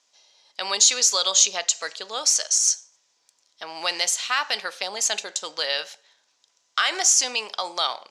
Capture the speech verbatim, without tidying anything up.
And when she was little, she had tuberculosis. And when this happened, her family sent her to live, I'm assuming alone.